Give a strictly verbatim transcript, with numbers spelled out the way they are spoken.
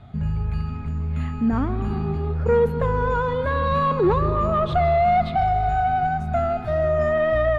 На хрустальном ложе чистоты